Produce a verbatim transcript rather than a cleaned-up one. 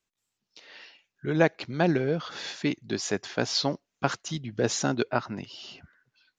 Le lac Malheur fait de cette façon partie du bassin de Harney.